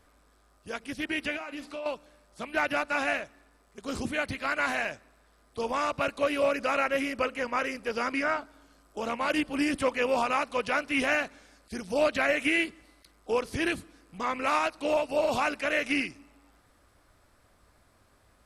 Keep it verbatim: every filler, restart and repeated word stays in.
या किसी भी जगह जिसको समझा जाता है कि कोई खुफिया ठिकाना है, तो वहां पर कोई और इदारा नहीं बल्कि हमारी इंतजामिया और हमारी पुलिस जो कि वो हालात को जानती है, सिर्फ वो जाएगी और सिर्फ मामलात को वो हल करेगी।